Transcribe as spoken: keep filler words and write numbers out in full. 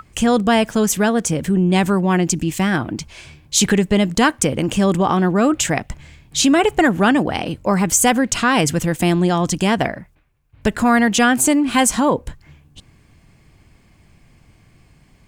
killed by a close relative who never wanted to be found. She could have been abducted and killed while on a road trip. She might have been a runaway or have severed ties with her family altogether. But Coroner Johnson has hope.